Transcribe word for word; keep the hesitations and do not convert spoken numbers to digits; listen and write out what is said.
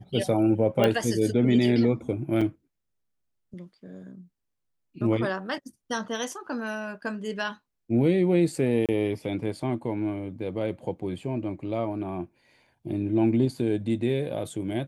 C'est Et ça, on ne va on pas va pas essayer de se dominer dominer chacun. l'autre. Ouais. Donc, heu, donc Oui. voilà. Ouais, c'était intéressant comme, heu, comme débat. Oui, oui, c'est c'est intéressant comme euh, débat et proposition. Donc là, on a une longue liste d'idées à soumettre.